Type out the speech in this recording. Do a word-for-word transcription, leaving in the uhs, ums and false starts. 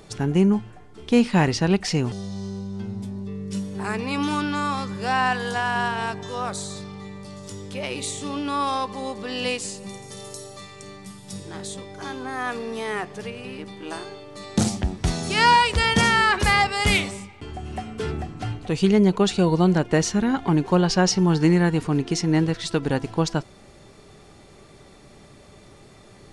Κωνσταντίνου και η Χάρης Αλεξίου. Αν ήμουν ο Γαλακός και ήσουν ο Μπουμπλής, να σου κάνα μια τρίπλα και άιντε να με βρεις. Το χίλια εννιακόσια ογδόντα τέσσερα ο Νικόλας Άσημος δίνει ραδιοφωνική συνέντευξη στον πειρατικό σταθμό